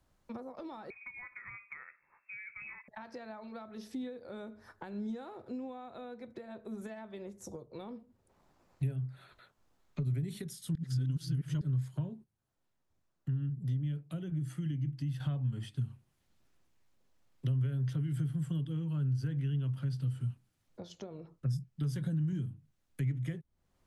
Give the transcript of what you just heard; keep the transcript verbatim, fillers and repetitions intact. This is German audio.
was auch immer. Er hat ja da unglaublich viel äh, an mir, nur äh, gibt er sehr wenig zurück, ne? Ja, also wenn ich jetzt zum Beispiel, ich habe eine Frau, die mir alle Gefühle gibt, die ich haben möchte, dann wäre ein Klavier für fünfhundert Euro ein sehr geringer Preis dafür. Das stimmt. Das, das ist ja keine Mühe. Er gibt Geld